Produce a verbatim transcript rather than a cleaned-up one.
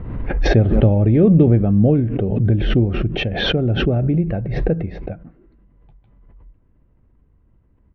Sertorio doveva molto del suo successo alla sua abilità di statista.